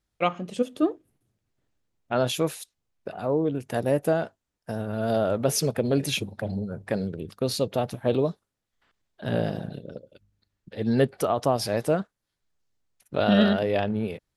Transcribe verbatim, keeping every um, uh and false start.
راح انت شفته؟ انا شفت اول ثلاثة، آه بس ما كملتش. كان كان القصة بتاعته حلوة. آه النت قطع ساعتها، امم. فيعني